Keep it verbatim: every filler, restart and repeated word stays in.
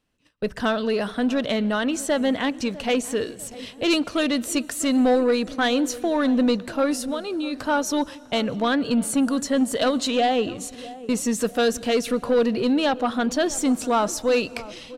with currently one hundred ninety-seven active cases. It included six in Moree Plains, four in the Mid-Coast, one in Newcastle and one in Singleton's L G As. This is the first case recorded in the Upper Hunter since last week.